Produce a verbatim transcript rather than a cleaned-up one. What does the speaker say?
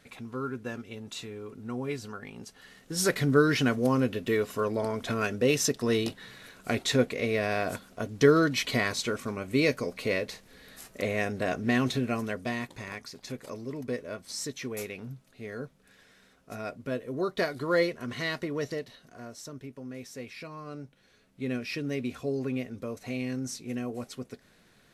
converted them into noise marines. This is a conversion I've wanted to do for a long time. Basically, I took a, a, a dirge caster from a vehicle kit and uh, mounted it on their backpacks. It took a little bit of situating here, uh, but it worked out great. I'm happy with it. Uh, some people may say, Sean, you know, shouldn't they be holding it in both hands? You know, what's with the